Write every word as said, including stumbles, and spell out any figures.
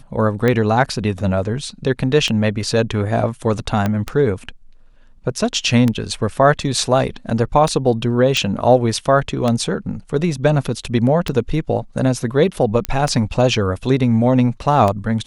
or of greater laxity than others, their condition may be said to have for the time improved. But such changes were far too slight, and their possible duration always far too uncertain, for these benefits to be more to the people than as the grateful but passing pleasure a fleeting morning cloud brings